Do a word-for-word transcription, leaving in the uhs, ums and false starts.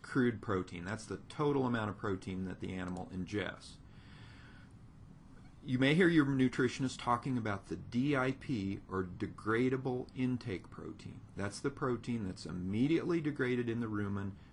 crude protein. That's the total amount of protein that the animal ingests. You may hear your nutritionist talking about the D I P, or degradable intake protein. That's the protein that's immediately degraded in the rumen